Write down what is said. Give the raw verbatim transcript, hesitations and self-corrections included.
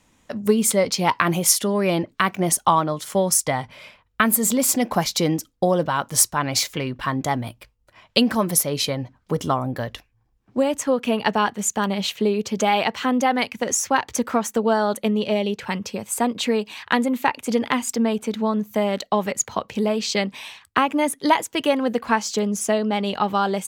Researcher and historian Agnes Arnold Forster answers listener questions all about the Spanish flu pandemic, in conversation with Lauren Good. We're talking about the Spanish flu today, a pandemic that swept across the world in the early twentieth century and infected an estimated one third of its population. Agnes, let's begin with the question so many of our listeners